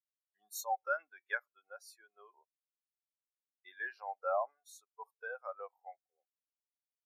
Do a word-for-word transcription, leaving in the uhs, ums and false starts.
Une centaine de gardes nationaux et les gendarmes se portèrent à leur rencontre.